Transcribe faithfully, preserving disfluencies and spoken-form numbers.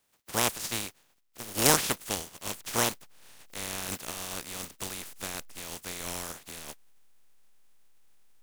prophecy worshipful of Trump and, uh, you know, the belief that, you know, they are, you know,